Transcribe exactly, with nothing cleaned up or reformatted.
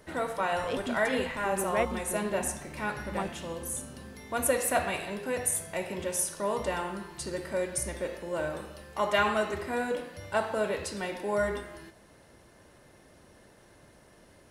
profile, which already has all of my Zendesk account credentials. Once I've set my inputs, I can just scroll down to the code snippet below. I'll download the code, upload it to my board,